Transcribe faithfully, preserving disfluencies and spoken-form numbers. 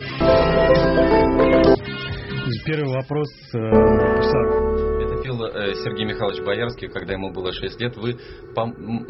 Первый вопрос. Э, Это пел э, Сергей Михайлович Боярский, когда ему было шесть лет. Вы пом-